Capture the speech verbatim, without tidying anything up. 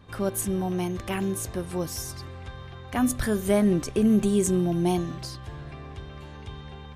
kurzen Moment ganz bewusst, ganz präsent in diesem Moment.